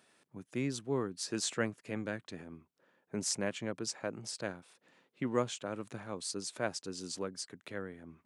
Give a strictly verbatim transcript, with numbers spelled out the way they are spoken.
With these words his strength came back to him, and snatching up his hat and staff, he rushed out of the house as fast as his legs could carry him.